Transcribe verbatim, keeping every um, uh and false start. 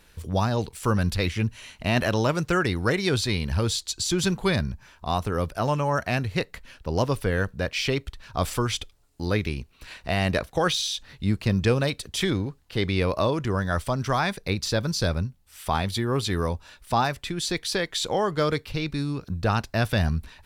Wild Fermentation. And at eleven thirty, Radiozine hosts Susan Quinn, author of Eleanor and Hick, The Love Affair That Shaped a First Lady. And, of course, you can donate to K B O O during our fund drive, eight seven seven, five hundred, five two six six, or go to k b o o dot f m.